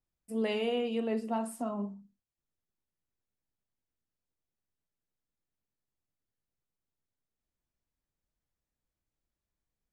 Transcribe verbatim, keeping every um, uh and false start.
lei e legislação.